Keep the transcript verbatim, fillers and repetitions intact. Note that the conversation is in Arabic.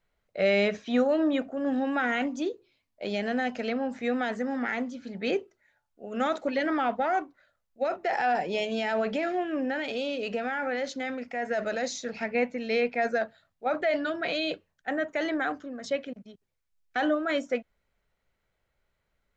آه، في يوم يكونوا هم عندي، يعني انا اكلمهم في يوم اعزمهم عندي في البيت ونقعد كلنا مع بعض، وابدا أ- يعني اواجههم ان انا ايه يا جماعه بلاش نعمل كذا، بلاش الحاجات اللي هي كذا، وابدا ان هم ايه انا اتكلم معاهم في المشاكل دي. هل هم يستجيبوا؟